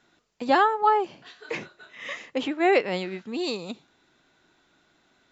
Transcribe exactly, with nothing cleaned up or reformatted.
ya why you should wear it when you're with me